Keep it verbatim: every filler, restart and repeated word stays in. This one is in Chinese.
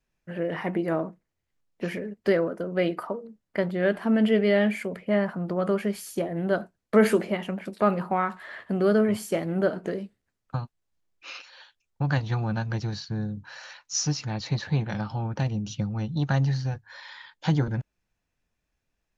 就是还比较就是对我的胃口。感觉他们这边薯片很多都是咸的，不是薯片，什么是爆米花，很多都是咸的。对，嗯，我感觉我那个就是吃起来脆脆的，然后带点甜味，一般就是它有的